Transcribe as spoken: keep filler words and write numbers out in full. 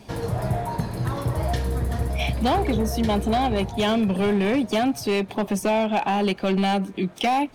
Donc, je suis maintenant avec Yann Breleux. Yann, tu es professeur à l'école N A D U Q A C